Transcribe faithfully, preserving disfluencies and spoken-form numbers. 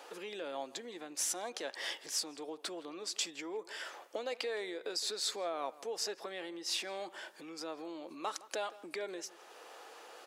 avril en deux mille vingt-cinq. Ils sont de retour dans nos studios. On accueille ce soir pour cette première émission, nous avons Martin Gomez.